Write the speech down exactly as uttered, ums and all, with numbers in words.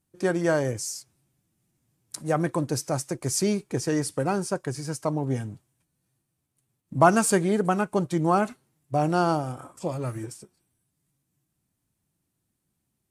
teoría es? Ya me contestaste que sí, que sí hay esperanza, que sí se está moviendo. ¿Van a seguir? ¿Van a continuar? ¿Van a... Joder, la vida.